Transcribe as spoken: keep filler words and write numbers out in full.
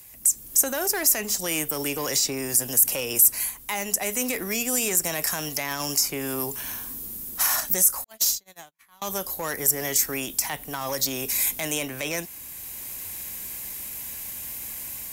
So those are essentially the legal issues in this case. And I think it really is going to come down to this question of how the court is going to treat technology and the advance